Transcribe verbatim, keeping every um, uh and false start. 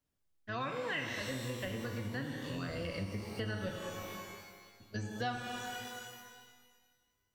هو عموما الحاجات دي غريبة جدا، وانت كده ب- بالظبط.